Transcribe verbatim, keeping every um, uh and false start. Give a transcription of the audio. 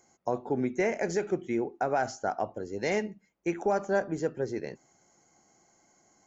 El comitè executiu abasta el president i quatre vicepresidents.